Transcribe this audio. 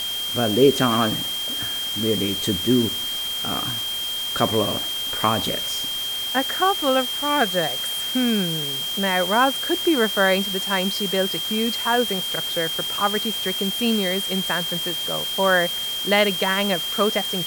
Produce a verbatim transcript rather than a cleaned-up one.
But later on, really to do a uh, couple of projects. A couple of projects. Hmm. Now, Roz could be referring to the time she built a huge housing structure for poverty-stricken seniors in San Francisco, or led a gang of protesting